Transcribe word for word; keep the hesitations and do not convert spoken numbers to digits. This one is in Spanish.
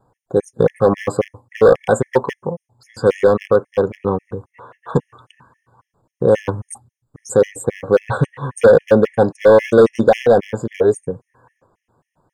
que es famoso. Hace poco se dio un recuerdo el nombre. yeah, se, se fue, se, donde cantó Lady Gaga, no sé si lo viste.